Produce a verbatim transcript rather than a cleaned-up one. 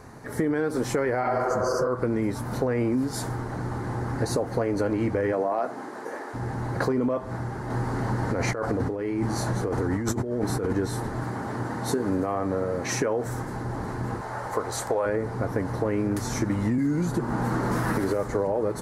A few minutes and show you how I sharpen these planes. I sell planes on eBay a lot. I clean them up and I sharpen the blades so that they're usable instead of just sitting on a shelf for display. I think planes should be used because after all, that's